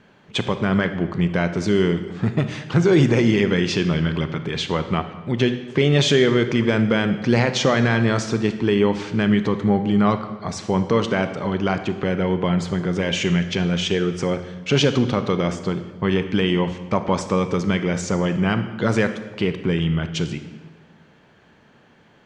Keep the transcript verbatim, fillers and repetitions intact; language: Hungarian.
csapatnál megbukni, tehát az ő, az ő idei éve is egy nagy meglepetés volt. Na, úgyhogy fényes a jövő Clevelandben, lehet sajnálni azt, hogy egy playoff nem jutott Mobleynak, az fontos, de hát ahogy látjuk például Barnes meg az első meccsen lesz sérült, szóval sose tudhatod azt, hogy, hogy egy playoff tapasztalat az meg lesz-e vagy nem, azért két play-in meccsezik.